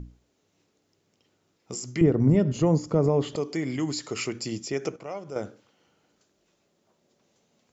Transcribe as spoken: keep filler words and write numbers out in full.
сбер мне джон сказал что ты люська шутить это правда